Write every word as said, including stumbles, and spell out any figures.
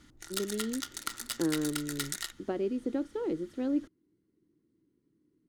mini, um, but it is a dog's nose. It's really cool.